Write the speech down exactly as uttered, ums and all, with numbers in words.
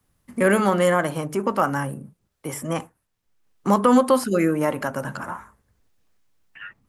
夜も寝られへんっていうことはないですね。もともとそういうやり方だから。